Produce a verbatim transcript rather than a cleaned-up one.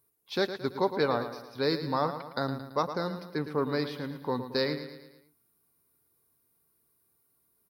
Check the copyright, trademark, and patent information contained